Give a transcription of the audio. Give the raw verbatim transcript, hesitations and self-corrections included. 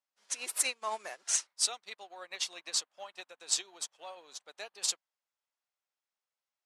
D C moment. Some people were initially disappointed that the zoo was closed, but that dis